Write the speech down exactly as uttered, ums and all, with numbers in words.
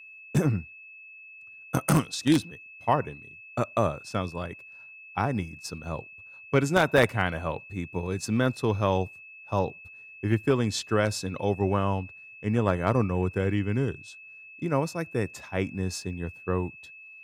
excuse me, pardon me. Uh, uh, sounds like I need some help, but it's not that kind of help, people. It's mental health help. If you're feeling stressed and overwhelmed and you're like, I don't know what that even is. You know, it's like that tightness in your throat.